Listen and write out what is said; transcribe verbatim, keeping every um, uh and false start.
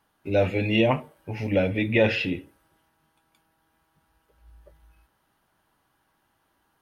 L'avenir, vous l'avez gâché.